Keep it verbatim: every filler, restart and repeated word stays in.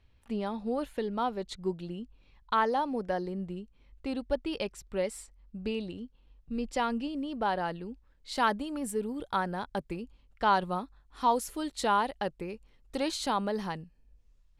ਦੀਆਂ ਹੋਰ ਫ਼ਿਲਮਾਂ ਵਿੱਚ ਗੁਗਲੀ, ਆਲਾ ਮੋਦਾਲਿੰਦੀ, ਤਿਰੂਪਤੀ ਐਕਸਪ੍ਰੈਸ, ਬੇਲੀ, ਮਿੰਚਾਗੀ ਨੀ ਬਾਰਾਲੂ, ਸ਼ਾਦੀ ਮੇਂ ਜ਼ਰੂਰ ਆਨਾ ਅਤੇ ਕਾਰਵਾਂ, ਹਾਊਸਫੁੱਲ ਚਾਰ ਅਤੇ ਤ੍ਰਿਸ਼ ਸ਼ਾਮਲ ਹਨ।